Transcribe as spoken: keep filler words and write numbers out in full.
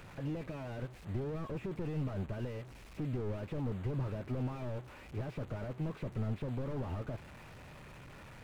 आदल्या काळार देवळां अशे तरेन बांदताले की देवळाच्या मध्य भागांतलो माळो ह्या सकारात्मक सपनांचो बरो वाहक आसता.